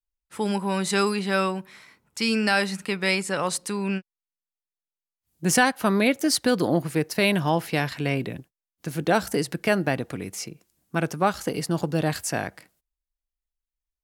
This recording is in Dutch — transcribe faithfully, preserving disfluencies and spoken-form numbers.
Ik voel me gewoon sowieso tienduizend keer beter als toen. De zaak van Meerte speelde ongeveer tweeënhalf jaar geleden. De verdachte is bekend bij de politie, maar het wachten is nog op de rechtszaak.